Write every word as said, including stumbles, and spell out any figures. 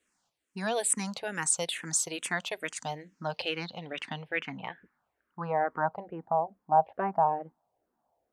You are listening to a message from City Church of Richmond, located in Richmond, Virginia. We are a broken people, loved by God,